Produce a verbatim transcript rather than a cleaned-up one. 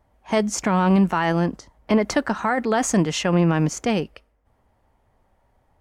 headstrong and violent, and it took a hard lesson to show me my mistake.